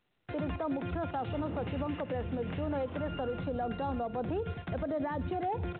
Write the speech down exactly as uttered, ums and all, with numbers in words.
अतिरिक्त मुख्य शासन सचिव प्रेसमिट जून एक सरुछि लॉकडाउन अवधि एपटे राज्य में